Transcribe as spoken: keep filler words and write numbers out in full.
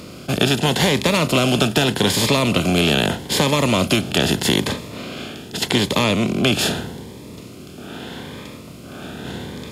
Ja sit mä oon, hei, tänään tulee muuten telkkarista Slumdog Millionaire. Sä varmaan tykkäisit siitä. Sitten kysyt, ai, miksi?